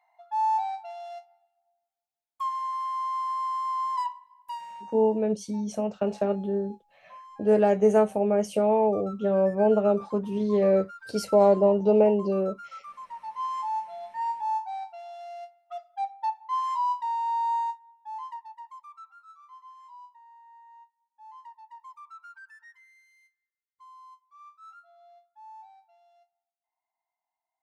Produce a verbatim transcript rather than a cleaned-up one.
Du coup, même s'ils sont en train de faire de, de la désinformation ou bien vendre un produit euh, qui soit dans le domaine de...